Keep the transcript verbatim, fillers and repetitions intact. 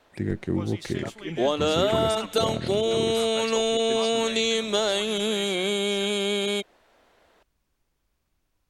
diga que hubo que ولا تقولوا لمن